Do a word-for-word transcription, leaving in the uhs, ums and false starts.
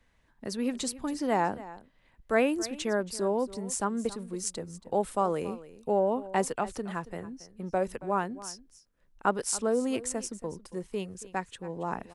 As we have just pointed out, brains which are absorbed in some bit of wisdom or folly, or, as it often happens, in both at once, are but slowly accessible to the things of actual life.